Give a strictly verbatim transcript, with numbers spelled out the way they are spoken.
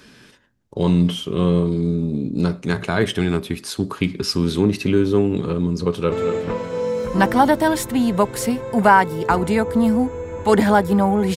Und ähm, na, na klar, ich stimme dir natürlich zu, Krieg ist sowieso nicht die Lösung. Äh, man sollte da... Nakladatelství Voxy uvádí audioknihu Pod hladinou lží.